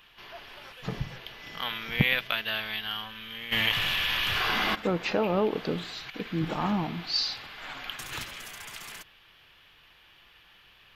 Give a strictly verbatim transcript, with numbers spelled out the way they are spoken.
I'm weird if I die right now. I'm weird. Bro, chill out with those freaking bombs.